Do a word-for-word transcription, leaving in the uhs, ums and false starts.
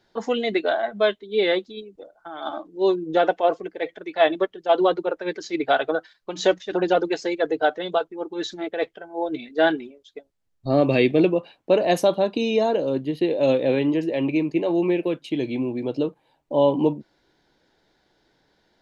Powerful नहीं दिखाया है, बट ये है कि हाँ वो ज्यादा पावरफुल कैरेक्टर दिखाया नहीं, बट जादू वादू करते हुए तो सही दिखा रखा है। कॉन्सेप्ट से थोड़े जादू के सही कर दिखाते हैं, बाकी और कोई इसमें कैरेक्टर में वो नहीं है, जान नहीं है उसके। हाँ भाई मतलब, पर ऐसा था कि यार अ, जैसे एवेंजर्स एंड गेम थी ना, वो मेरे को अच्छी लगी मूवी मतलब। अ,